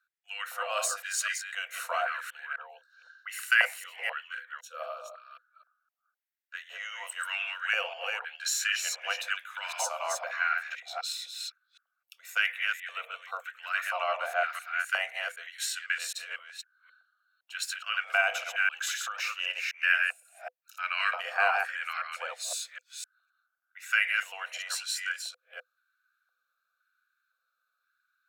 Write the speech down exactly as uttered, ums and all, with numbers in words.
Lord, for us it is a good Friday, Lord. We thank you, Lord, that, uh, that you, of your own will, Lord, and decision, went to the cross on our behalf, Jesus. We thank you that you lived a perfect life on our behalf. We thank you that you submitted to just an unimaginable, excruciating death on our behalf and in our place. We thank you, Lord Jesus, that